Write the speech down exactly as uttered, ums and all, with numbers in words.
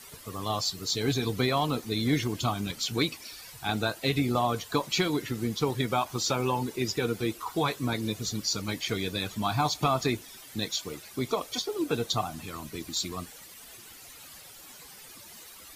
for the last of the series. It'll be on at the usual time next week. And that Eddie Large gotcha, which we've been talking about for so long, is going to be quite magnificent. So make sure you're there for my house party next week. We've got just a little bit of time here on B B C One.